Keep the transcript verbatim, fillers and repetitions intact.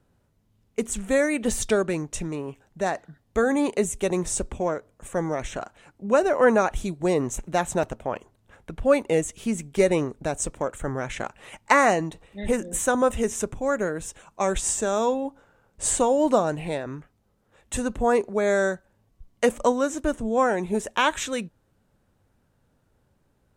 It's very disturbing to me that Bernie is getting support from Russia. Whether or not he wins, that's not the point. The point is he's getting that support from Russia. And his, mm-hmm. some of his supporters are so sold on him to the point where if Elizabeth Warren, who's actually